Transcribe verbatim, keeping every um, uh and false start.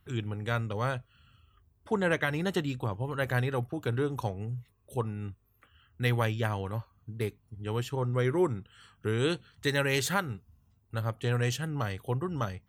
อื่นเหมือนกันแต่ว่าพูดในรายการนี้น่าจะดีกว่าเพราะรายการนี้เราพูดกันเรื่องของคนในวัยเยาว์เนาะเด็กเยาวชนวัยรุ่นหรือเจเนอเรชันนะครับเจเนอเรชันใหม่คนรุ่นใหม่